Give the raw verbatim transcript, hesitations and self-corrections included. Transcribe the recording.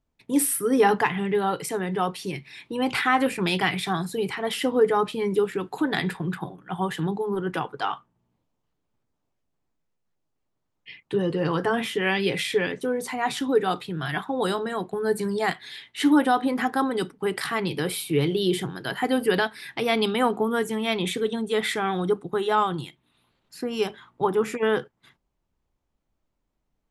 你死也要赶上这个校园招聘，因为他就是没赶上，所以他的社会招聘就是困难重重，然后什么工作都找不到。对对，我当时也是，就是参加社会招聘嘛，然后我又没有工作经验，社会招聘他根本就不会看你的学历什么的，他就觉得，哎呀，你没有工作经验，你是个应届生，我就不会要你，所以我就是